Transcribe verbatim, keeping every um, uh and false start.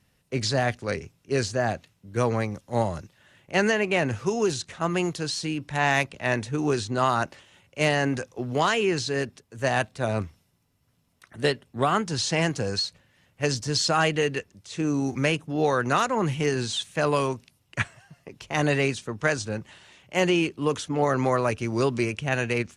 exactly is that going on? And then again, who is coming to C PAC and who is not? And why is it that uh, that Ron DeSantis has decided to make war not on his fellow candidates for president, and he looks more and more like he will be a candidate